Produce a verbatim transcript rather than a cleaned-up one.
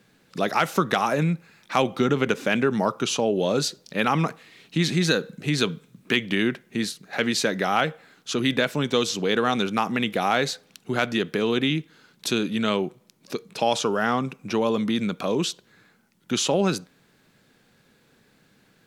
Like, I've forgotten how good of a defender Marc Gasol was, and I'm not. He's he's a he's a big dude. He's a heavy-set guy, so he definitely throws his weight around. There's not many guys who have the ability to, you know, th- toss around Joel Embiid in the post. Gasol has